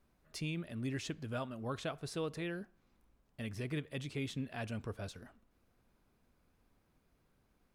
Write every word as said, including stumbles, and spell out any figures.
team and leadership development workshop facilitator, and executive education adjunct professor.